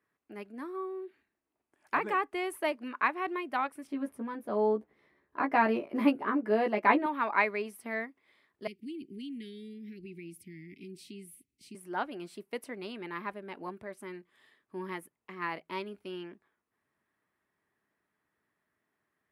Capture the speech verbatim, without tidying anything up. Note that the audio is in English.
Like, no, I, I got this. Like, I've had my dog since she was two months old. I got it. Like, I'm good. Like, I know how I raised her. Like, we we know how we raised her, and she's she's loving, and she fits her name. And I haven't met one person who has had anything